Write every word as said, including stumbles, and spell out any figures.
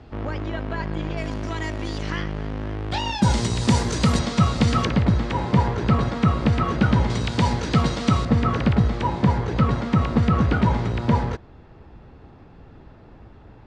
What you're about to hear is gonna be hot.